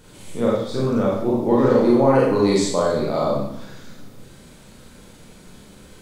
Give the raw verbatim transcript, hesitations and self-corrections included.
Yeah, soon enough. We're, we're gonna, we want it released by, um,